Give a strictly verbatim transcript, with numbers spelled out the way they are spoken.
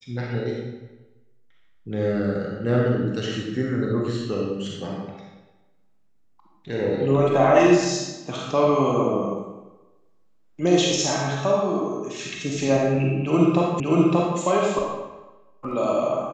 ان احنا ايه ن- نعمل تشكيلتين من الروكيز بتوع الموسم ده عامة. ايه اللي هو رأيك؟ انت عايز تختار. ماشي، بس هنختار في, في, في يعني نقول توب فايف ولا